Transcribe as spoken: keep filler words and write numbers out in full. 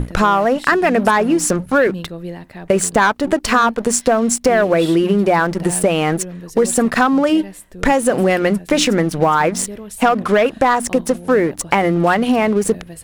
Polly, I'm going to buy you some fruit. They stopped at the top of the stone stairway leading down to the sands, where some comely peasant women, fishermen's wives, held great baskets of fruits, and in one hand was a